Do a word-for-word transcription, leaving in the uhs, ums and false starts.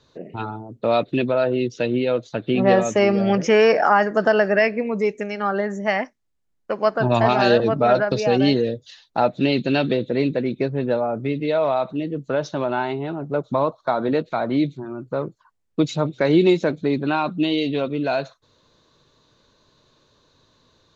हाँ, तो आपने बड़ा ही सही और सटीक जवाब वैसे दिया है। मुझे आज पता लग रहा है कि मुझे इतनी नॉलेज है, तो बहुत हाँ अच्छा हाँ, जा रहा है, ये बहुत बात मजा तो भी आ रहा सही है। है। आपने इतना बेहतरीन तरीके से जवाब भी दिया, और आपने जो प्रश्न बनाए हैं मतलब बहुत काबिले तारीफ है, मतलब कुछ हम कह ही नहीं सकते, इतना आपने ये जो अभी लास्ट